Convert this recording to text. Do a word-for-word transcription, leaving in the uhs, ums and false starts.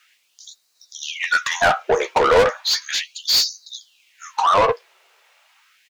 y la tenga unicolor significa color